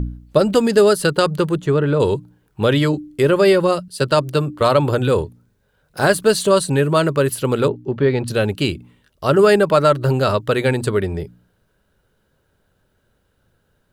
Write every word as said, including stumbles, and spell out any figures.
పంతొమ్మిదవ శతాబ్దపు చివరలో మరియు ఇరవైవ శతాబ్దం ప్రారంభంలో ఆస్బెస్టాస్ నిర్మాణ పరిశ్రమలో ఉపయోగించడానికి అనువైన పదార్థంగా పరిగణించబడింది.